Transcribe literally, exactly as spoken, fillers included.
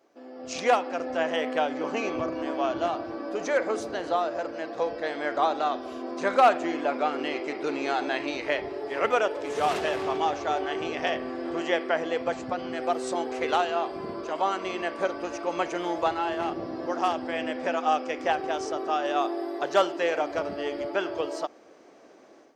जिया करता है क्या यूं ही मरने वाला, तुझे हुस्न ज़ाहिर ने धोखे में डाला। जगह जी लगाने की दुनिया नहीं है, इबरत की जा है तमाशा नहीं है। तुझे पहले बचपन ने बरसों खिलाया, जवानी ने फिर तुझको मजनू बनाया, बुढ़ापे ने फिर आके क्या क्या सताया। अजल तेरा कर देगी बिल्कुल सा